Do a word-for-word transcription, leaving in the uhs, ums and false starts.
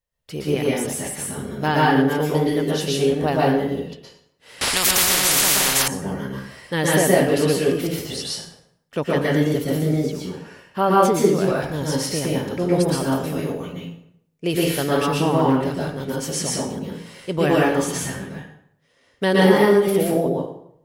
T V M sex, värmen från bilen försvinner på en minut. När Sebbe låser upp lifthuset. Klockan är lite efter nio. Halv tio öppnar systemet och då måste allt vara i ordning. Liftarna som vanligt öppnas säsongen i början av december. Men än är få